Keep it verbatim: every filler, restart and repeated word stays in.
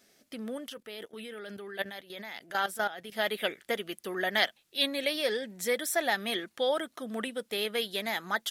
மூன்று பேர் உயிரிழந்துள்ளனர் என காசா அதிகாரிகள் தெரிவித்துள்ளனர். இந்நிலையில் ஜெருசலமில் போருக்கு முடிவு தேவை என மற்ற